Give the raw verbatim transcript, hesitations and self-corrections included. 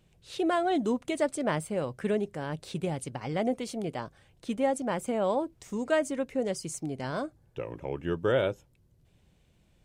희망을 높게 잡지 마세요. 그러니까 기대하지 말라는 뜻입니다. 기대하지 마세요. 두 가지로 표현할 수 있습니다. Don't hold your breath.